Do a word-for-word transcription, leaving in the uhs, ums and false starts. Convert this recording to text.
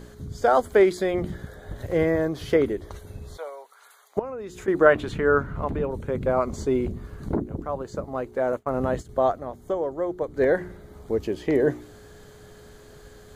south facing and shaded. So one of these tree branches here I'll be able to pick out and see, you know, probably something like that. I find a nice spot and I'll throw a rope up there, which is here.